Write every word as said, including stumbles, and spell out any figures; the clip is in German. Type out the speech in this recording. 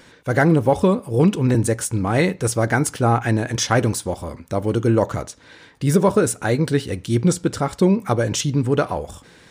Vergangene Woche rund um den sechsten Mai, das war ganz klar eine Entscheidungswoche. Da wurde gelockert. Diese Woche ist eigentlich Ergebnisbetrachtung, aber entschieden wurde auch.